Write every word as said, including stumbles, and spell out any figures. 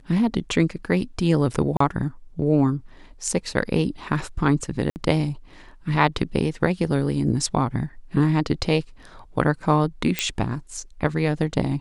I had to drink a great deal of the water, warm, six or eight half pints of it a day. I had to bathe regularly in this water, and I had to take what are called douche baths every other day.